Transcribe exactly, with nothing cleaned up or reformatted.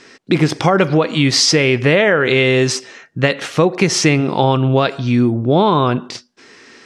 Because part of what you say there is that focusing on what you want